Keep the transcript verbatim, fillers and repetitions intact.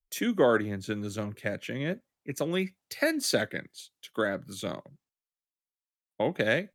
two Guardians in the zone catching it, it's only ten seconds to grab the zone. Okay.